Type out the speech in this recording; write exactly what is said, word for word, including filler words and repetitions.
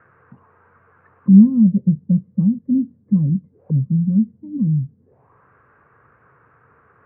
Love is the falcon's flight over your sand.